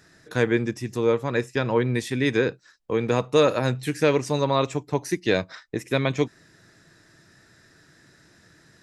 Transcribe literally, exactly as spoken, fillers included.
Kaybedince tilt oluyor falan. Eskiden oyun neşeliydi. Oyunda hatta hani Türk server son zamanlarda çok toksik ya. Eskiden ben çok